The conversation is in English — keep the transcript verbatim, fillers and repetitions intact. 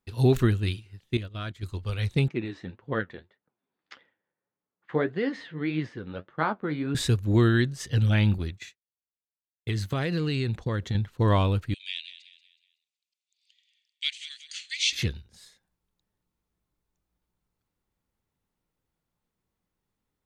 overly theological, but I think it is important. For this reason, the proper use of words and language is vitally important for all of humanity. But for Christians,